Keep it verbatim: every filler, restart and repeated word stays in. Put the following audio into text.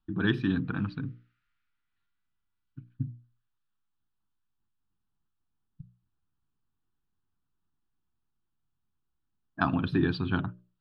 Y por ahí sí entra, no sé. Ah, bueno, sí, eso ya.